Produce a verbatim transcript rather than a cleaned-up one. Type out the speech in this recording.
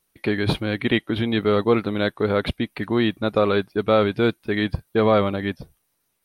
kes meie kiriku sünnipäeva kordamineku heaks pikki kuid, nädalaid ja päevi tööd tegid ja vaeva nägid.